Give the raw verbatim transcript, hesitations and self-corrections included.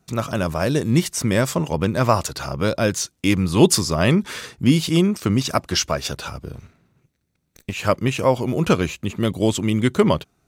nach einer Weile nichts mehr von Robin erwartet habe, als eben so zu sein, wie ich ihn für mich abgespeichert habe. Ich habe mich auch im Unterricht nicht mehr groß um ihn gekümmert.